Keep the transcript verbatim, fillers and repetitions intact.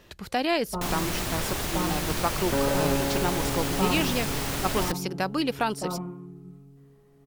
повторяется, потому что, собственно, вот вокруг Черноморского побережья вопросы всегда были. Франция